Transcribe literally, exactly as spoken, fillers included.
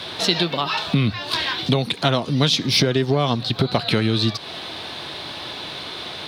ses deux bras. Mmh. Donc, alors, moi, je, je suis allé voir un petit peu par curiosité